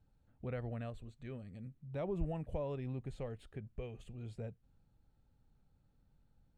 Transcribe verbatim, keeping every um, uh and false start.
what everyone else was doing. And that was one quality LucasArts could boast, was that